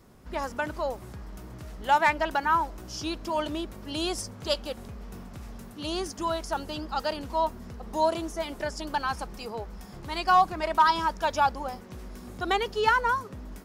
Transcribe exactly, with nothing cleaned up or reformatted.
के हस्बैंड को love angle बनाओ। She told me please take it, please do it something, अगर इनको बोरिंग से इंटरेस्टिंग बना सकती हो। मैंने कहा ओके, मेरे बाएं हाथ का जादू है, तो मैंने किया ना।